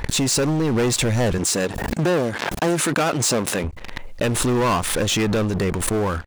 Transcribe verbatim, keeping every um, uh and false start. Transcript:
She suddenly raised her head and said, "There, I have forgotten something," and flew off as she had done the day before.